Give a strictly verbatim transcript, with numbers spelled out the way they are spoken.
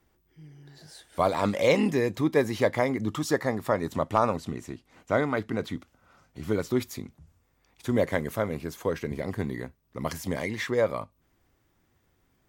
Weil am Ende tut er sich ja kein, du tust ja keinen Gefallen, jetzt mal planungsmäßig. Sagen wir mal, ich bin der Typ. Ich will das durchziehen. Ich tue mir ja keinen Gefallen, wenn ich das vorher ständig ankündige. Dann mache ich es mir eigentlich schwerer.